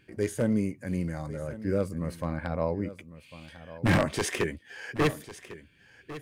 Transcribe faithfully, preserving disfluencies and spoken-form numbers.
They send me an email and they're like, dude, that was the most fun I had all week. No, I'm just kidding. If, just kidding.